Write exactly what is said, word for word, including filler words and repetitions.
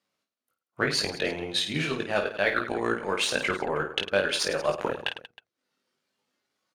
Racing dinghies usually have a daggerboard or centerboard to better sail upwind.